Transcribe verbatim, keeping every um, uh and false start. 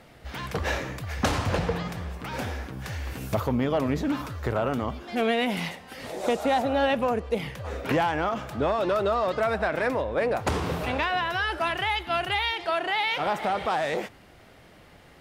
¿Vas conmigo al unísono? Qué raro, ¿no? No me dejes, que estoy haciendo deporte. Ya, ¿no? No, no, no, otra vez al remo, venga. Venga, vamos, corre, corre, corre. Hagas trampa, ¿eh?